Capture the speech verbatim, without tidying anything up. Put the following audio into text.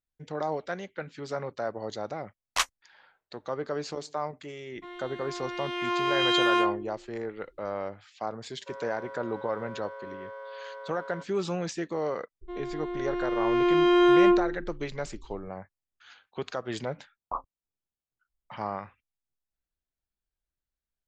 थोड़ा होता नहीं, कंफ्यूजन होता है बहुत ज्यादा। तो कभी कभी सोचता हूँ कि कभी कभी सोचता हूँ टीचिंग लाइन में चला जाऊँ या फिर फार्मासिस्ट की तैयारी कर लूँ गवर्नमेंट जॉब के लिए। थोड़ा कंफ्यूज हूँ, इसी को इसी को क्लियर कर रहा हूँ, लेकिन मेन टारगेट तो बिजनेस ही खोलना है, खुद का बिजनेस। हाँ।